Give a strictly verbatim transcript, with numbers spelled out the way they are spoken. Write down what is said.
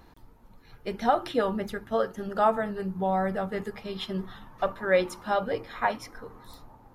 The Tokyo Metropolitan Government Board of Education operates public high schools.